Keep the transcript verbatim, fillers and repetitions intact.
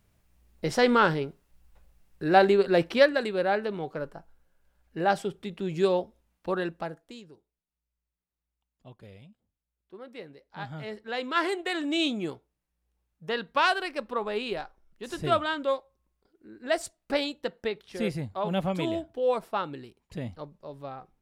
Esa imagen, la, la izquierda liberal demócrata la sustituyó por el partido. Ok. ¿Tú me entiendes? A, es, la imagen del niño, del padre que proveía. Yo te sí. estoy hablando, let's paint the picture sí, sí. of una familia. two poor family sí. of, of uh,